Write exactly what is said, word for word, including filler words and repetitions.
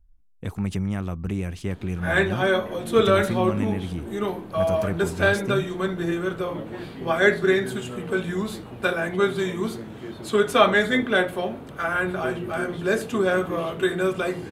Έχουμε και μια λαμπρή αρχαία κληρονομιά. And I also learned how to, you know, uh, understand the human behavior, the wired brains which people use, the language they use. So it's an amazing platform, and I, I am blessed to have uh, trainers like